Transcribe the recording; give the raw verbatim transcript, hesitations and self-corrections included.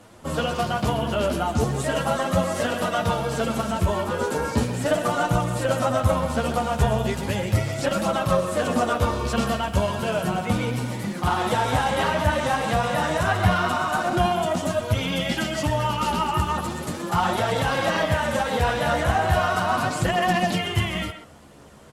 C'est le fanagon de l'amour, c'est le fanagon, c'est le fanagon, c'est le fanagon de l'amour. C'est le fanagon, c'est le fanagon, c'est le fanagon du pays. C'est le fanagon, c'est le fanagon, c'est le fanagon de la vie. Aïe, aïe, aïe, aïe, aïe, aïe, aïe, aïe, aïe, notre cri de joie. Aïe, aïe, aïe, aïe, aïe, aïe, aïe, aïe, aïe, c'est